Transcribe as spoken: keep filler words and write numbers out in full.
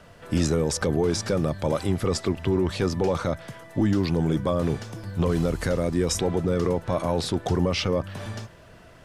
Izraelska vojska napala infrastrukturu Hezbolaha u južnom Libanu. Novinarka radija Slobodna Evropa Alsu Kurmaševa